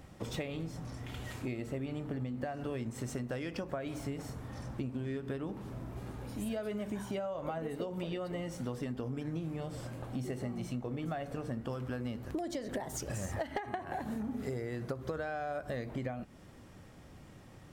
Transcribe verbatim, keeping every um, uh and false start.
Chains que se viene implementando en sesenta y ocho países, incluido el Perú, y ha beneficiado a más de dos millones doscientos mil niños y sesenta y cinco mil maestros en todo el planeta. Muchas gracias. Eh, eh, doctora eh, Kiran.